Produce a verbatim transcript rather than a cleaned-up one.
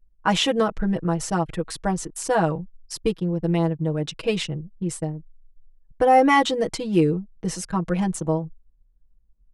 "I should not permit myself to express it so, speaking with a man of no education," he said. "But I imagine that to you this is comprehensible."